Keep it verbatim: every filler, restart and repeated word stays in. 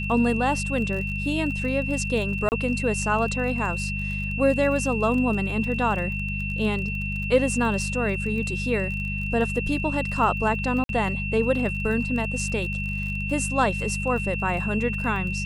Only last winter, he and three of his gang broke into a solitary house where there was a lone woman and her daughter, and it is not a story for you to hear, but if the people had caught Black Donald then, they would have burned him at the stake. His life is forfeit by a hundred crimes.